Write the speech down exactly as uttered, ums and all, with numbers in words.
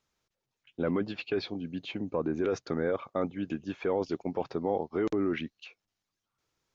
La modification du bitume par des élastomères induit des différences de comportement rhéologiques.